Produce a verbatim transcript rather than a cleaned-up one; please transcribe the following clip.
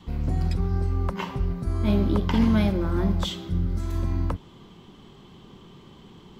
I'm eating my lunch.